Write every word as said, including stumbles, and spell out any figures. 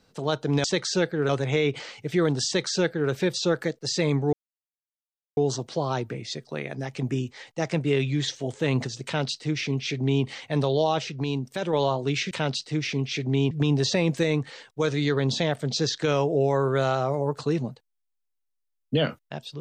to let them know, Sixth Circuit know that, hey, if you're in the Sixth Circuit or the Fifth Circuit, the same rules apply, basically. And that can be that can be a useful thing, because the Constitution should mean, and the law should mean, federal law, at least the Constitution should mean mean the same thing, whether you're in San Francisco or uh, or Cleveland. Yeah, absolutely.